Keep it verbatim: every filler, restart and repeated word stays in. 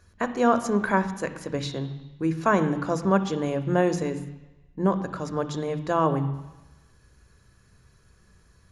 At the Arts and Crafts exhibition, we find the cosmogony of Moses, not the cosmogony of Darwin.